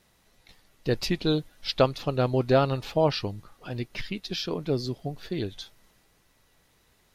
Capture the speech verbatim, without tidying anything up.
Der Titel stammt von der modernen Forschung, eine kritische Untersuchung fehlt.